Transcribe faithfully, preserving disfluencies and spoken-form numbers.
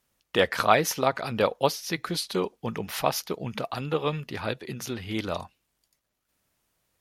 Der Kreis lag an der Ostseeküste und umfasste unter anderem die Halbinsel Hela.